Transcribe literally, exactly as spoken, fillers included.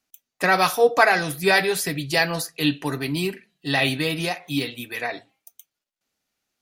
Trabajó para los diarios sevillanos El Porvenir, La Iberia y El Liberal.